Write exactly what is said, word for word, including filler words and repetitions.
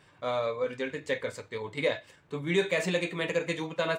Result check कर सकते हो, ठीक है। तो वीडियो कैसी लगी कमेंट करके जो बताना